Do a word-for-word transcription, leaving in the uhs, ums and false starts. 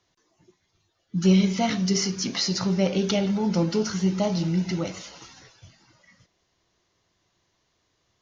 Des réserves de ce type se trouvaient également dans d'autres États du Midwest.